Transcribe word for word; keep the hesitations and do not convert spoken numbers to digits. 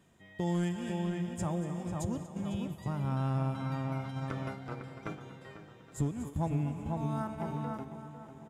tôi cháu chút ni và xuống phòng phòng